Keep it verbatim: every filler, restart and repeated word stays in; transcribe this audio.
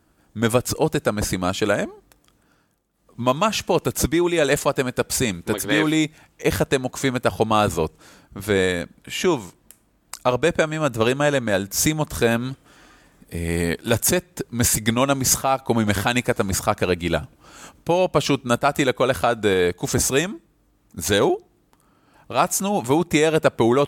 מבצעות את המשימה שלהם, ממש פה, תצביעו לי על איפה אתם מטפסים, תצביעו לי איך אתם עוקפים את החומה הזאת. ושוב, הרבה פעמים הדברים האלה מאלצים אתכם אה, לצאת מסגנון המשחק או ממכניקת המשחק הרגילה. פה פשוט נתתי לכל אחד אה, קוף עשרים, זהו, רצנו, והוא תיאר את הפעולות